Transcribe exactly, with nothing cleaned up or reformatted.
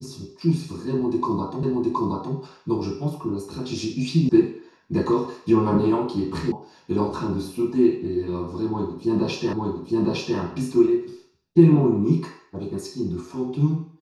sont tous vraiment des combattants, vraiment des combattants. Donc je pense que la stratégie utilisée, d'accord, il y en a un néant qui est présent, il est en train de sauter et euh, vraiment il vient d'acheter un, il vient d'acheter un pistolet tellement unique avec un skin de fantôme.